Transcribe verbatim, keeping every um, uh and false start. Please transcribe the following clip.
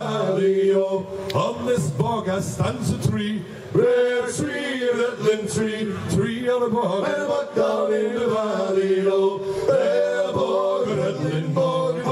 On this bog I stands a tree, rare tree, rattling tree, tree on a bog, and a bog down in the valley, oh, there a bog, a rattling bog.